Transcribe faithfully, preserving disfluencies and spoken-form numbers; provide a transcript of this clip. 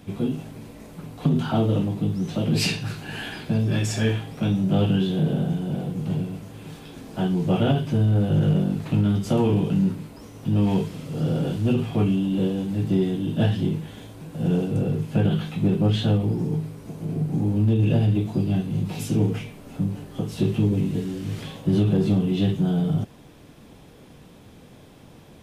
الكل كنت حاضر ما كنت نتفرج. اي صحيح. كنت نتفرج على المباراة. كنا نتصوروا انه نربحوا النادي الاهلي فرق كبير برشا والنادي الاهلي يكون يعني نخسروش، خاطر سيرتو لي زوكازيون اللي جاتنا